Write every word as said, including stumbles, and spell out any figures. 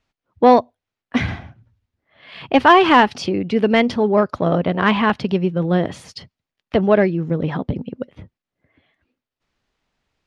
Well, if I have to do the mental workload and I have to give you the list, then what are you really helping me with?